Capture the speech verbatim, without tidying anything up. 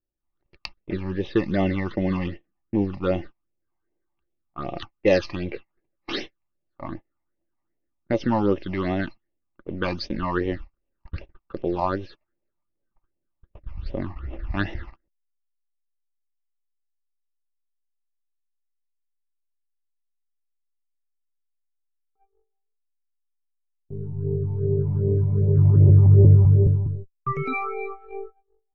These were just sitting down here from when we moved the uh, gas tank. So, got some more work to do on it. The bed's sitting over here. A couple logs. So, I